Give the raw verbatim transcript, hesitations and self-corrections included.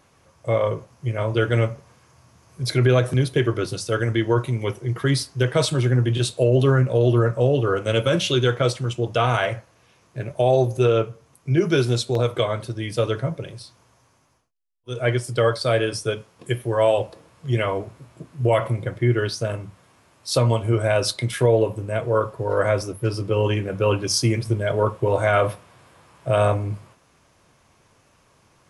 uh, you know, they're going to, it's going to be like the newspaper business. They're going to be working with increased, their customers are going to be just older and older and older. And then eventually their customers will die and all of the new business will have gone to these other companies. I guess the dark side is that if we're all, you know, walking computers, then someone who has control of the network or has the visibility and the ability to see into the network will have, um,